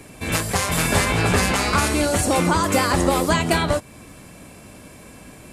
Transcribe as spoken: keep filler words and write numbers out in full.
Our mules for Paul died for lack of a